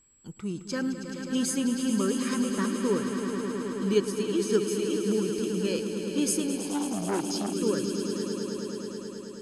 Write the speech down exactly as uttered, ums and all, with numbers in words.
Thủy Trâm hy sinh khi mới hai mươi tám tuổi. Liệt sĩ dược sĩ Bùi Thị Nghệ hy sinh khi mười chín tuổi.